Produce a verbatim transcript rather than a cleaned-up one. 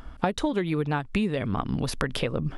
I told her you would not be there, Mum, whispered Caleb.